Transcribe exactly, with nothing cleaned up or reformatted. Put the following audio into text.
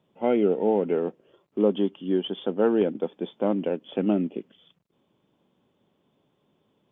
higher order logic uses a variant of the standard semantics.